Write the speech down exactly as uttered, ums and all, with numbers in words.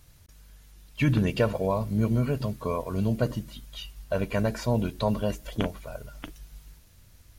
Dieudonné Cavrois murmurait encore le nom pathétique, avec un accent de tendresse triomphale.